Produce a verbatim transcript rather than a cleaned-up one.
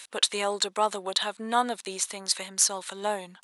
But the elder brother would have none of these things for himself alone,